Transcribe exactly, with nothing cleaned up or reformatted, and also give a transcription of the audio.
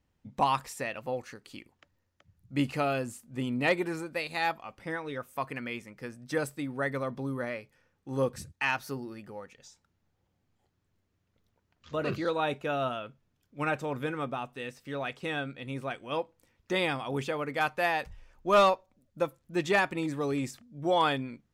box set of Ultra Q. Because the negatives that they have apparently are fucking amazing. Because just the regular Blu-ray looks absolutely gorgeous. But if you're like, uh, when I told Venom about this, if you're like him and he's like, well, damn, I wish I would have got that. Well, the the Japanese release, one,